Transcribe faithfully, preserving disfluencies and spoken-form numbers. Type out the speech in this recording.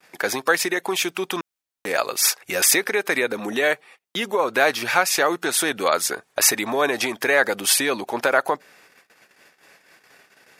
em parceria com o Instituto Elas e a Secretaria da Mulher, Igualdade Racial e Pessoa Idosa. A cerimônia de entrega do selo contará com a